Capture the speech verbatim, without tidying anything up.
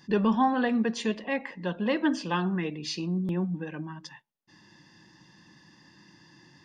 De behanneling betsjut ek dat libbenslang medisinen jûn wurde moatte.